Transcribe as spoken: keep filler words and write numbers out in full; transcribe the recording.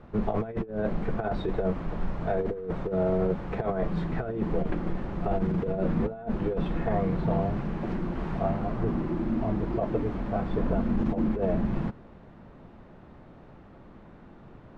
I made a capacitor out of uh, coax cable, and uh, that just hangs on uh, on the top of the capacitor up there.